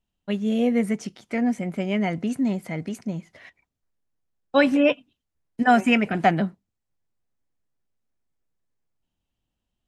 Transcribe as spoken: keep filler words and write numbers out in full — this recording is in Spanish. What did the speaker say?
Oye, desde chiquito nos enseñan al business, al business. Oye, no, sígueme contando.